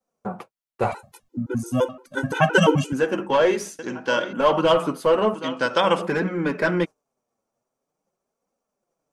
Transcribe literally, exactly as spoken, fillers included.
تحت. بالظبط، انت حتى لو مش مذاكر كويس، انت لو بتعرف تتصرف انت هتعرف تلم كم